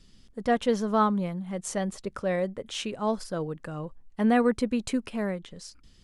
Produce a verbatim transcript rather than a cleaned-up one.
The Duchess of Amiens had since declared that she also would go, and there were to be two carriages.